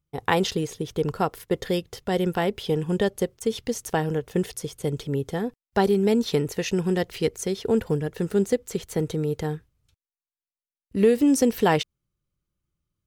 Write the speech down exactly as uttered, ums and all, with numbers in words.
einschließlich dem Kopf, beträgt bei dem Weibchen hundertsiebzig bis zweihundertfünfzig Zentimeter, bei den Männchen zwischen hundertvierzig und hundertfünfundsiebzig Zentimeter. Löwen sind Fleisch